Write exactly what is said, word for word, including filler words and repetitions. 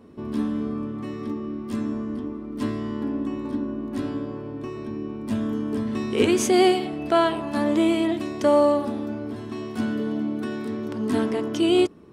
Isip ay nalilito pag nakakita